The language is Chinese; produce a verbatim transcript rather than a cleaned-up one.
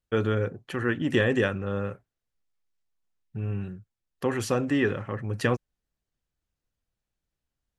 对对，就是一点一点的，嗯，都是三 d 的，还有什么江